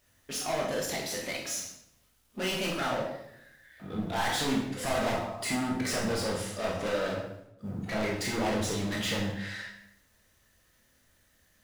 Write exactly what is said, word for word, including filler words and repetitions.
all of those types of things. What do you think, Raul? I actually thought about two examples of, of the kind of like two items that you mentioned.